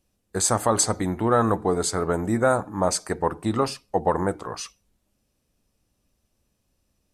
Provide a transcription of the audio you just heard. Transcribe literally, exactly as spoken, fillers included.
Esa falsa pintura no puede ser vendida más que por kilos o por metros.